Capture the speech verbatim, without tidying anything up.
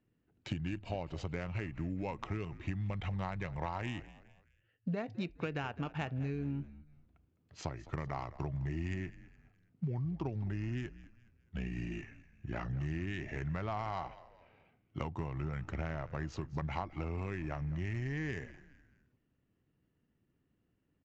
ทีนี้พ่อจะแสดงให้ดูว่าเครื่องพิมพ์มันทำงานอย่างไรแดดหยิบกระดาษมาแผ่นหนึ่งใส่กระดาษตรงนี้หมุนตรงนี้นี่อย่างนี้เห็นไหมล่ะแล้วก็เลื่อนแคร่ไปสุดบรรทัดเลยอย่างนี้